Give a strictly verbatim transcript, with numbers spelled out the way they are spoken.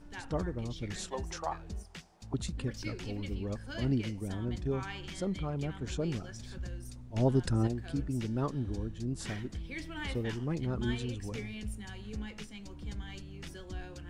started off at a slow trot, which he kept up over the rough, uneven ground until sometime after sunrise, all the time keeping the mountain gorge in sight so that he might not lose his way.